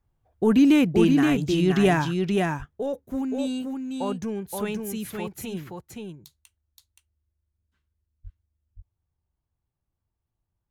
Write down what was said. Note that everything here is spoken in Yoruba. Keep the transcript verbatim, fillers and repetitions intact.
Orílẹ̀-èdè Nàìjíríà ó kú ní ọdún twenty fourteen.